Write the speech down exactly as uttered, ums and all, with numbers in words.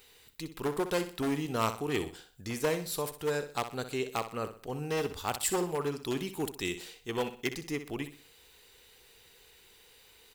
একটি প্রোটোটাইপ তৈরি না করেও ডিজাইন সফটওয়্যার আপনাকে আপনার পণ্যের ভার্চুয়াল মডেল তৈরি করতে এবং এটিতে পরীক্ষা